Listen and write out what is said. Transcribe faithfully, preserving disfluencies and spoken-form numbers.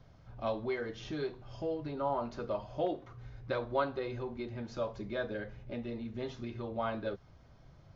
uh, where it should, holding on to the hope that one day he'll get himself together and then eventually he'll wind up